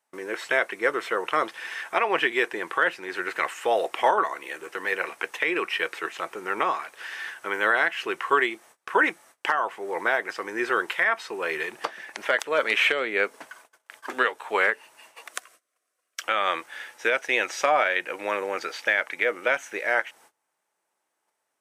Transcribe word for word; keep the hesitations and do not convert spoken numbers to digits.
I mean, they've snapped together several times. I don't want you to get the impression these are just going to fall apart on you, that they're made out of potato chips or something. They're not. I mean, they're actually pretty, pretty powerful little magnets. I mean, these are encapsulated. In fact, let me show you real quick. Um, so that's the inside of one of the ones that snap together. That's the actual